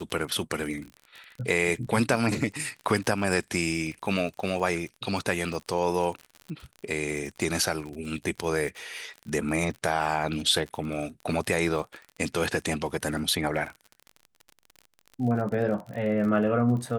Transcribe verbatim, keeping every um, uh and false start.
Súper, súper bien. Eh, cuéntame, cuéntame de ti, cómo, cómo va, y- cómo está yendo todo. Eh, ¿tienes algún tipo de, de meta? No sé, cómo, cómo te ha ido en todo este tiempo que tenemos sin hablar. Bueno, Pedro, eh, me alegro mucho